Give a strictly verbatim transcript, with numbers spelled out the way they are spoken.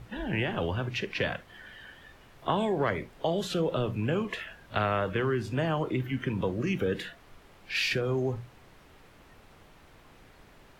Yeah, yeah, we'll have a chit-chat. All right. Also of note, uh, there is now, if you can believe it, show